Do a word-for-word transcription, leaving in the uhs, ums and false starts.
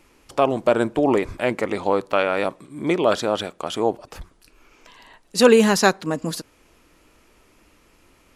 Alun perin tuli enkelihoitaja ja millaisia asiakkaasi ovat? Se oli ihan sattuma, että musta